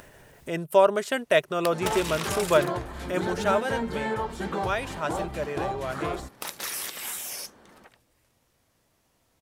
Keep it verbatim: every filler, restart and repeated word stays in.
Information technology जे मंसूबनि ऐं मुशावरनि में नुमाइश हासिल करे रहियो आहे।